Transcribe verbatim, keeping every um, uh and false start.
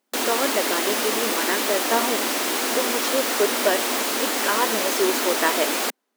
दौड़ लगाने के लिए मना करता हूँ तो मुझे खुद पर धिक्कार महसूस होता है।